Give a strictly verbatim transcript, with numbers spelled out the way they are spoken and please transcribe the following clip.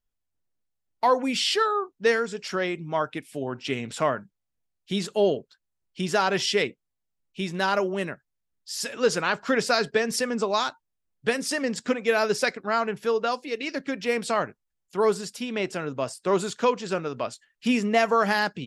Are we sure there's a trade market for James Harden? He's old. He's out of shape. He's not a winner. Listen, I've criticized Ben Simmons a lot. Ben Simmons couldn't get out of the second round in Philadelphia. Neither could James Harden. Throws his teammates under the bus, throws his coaches under the bus. He's never happy.